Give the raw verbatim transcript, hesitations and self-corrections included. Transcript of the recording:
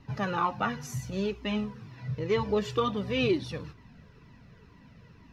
no canal, participem, entendeu? Gostou do vídeo?